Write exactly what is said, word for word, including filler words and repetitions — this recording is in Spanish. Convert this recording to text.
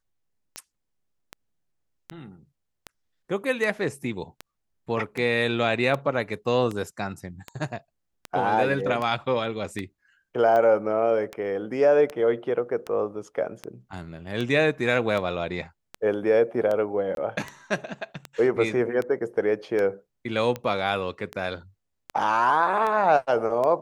Hmm. Creo que el día festivo, porque lo haría para que todos descansen, como el Ah, día del ya. trabajo o algo así. Claro, ¿no? De que el día de que hoy quiero que todos descansen. Ándale, el día de tirar hueva lo haría. El día de tirar hueva. Oye, pues sí, Y, fíjate que estaría chido. y luego pagado, ¿qué tal? Ah, no,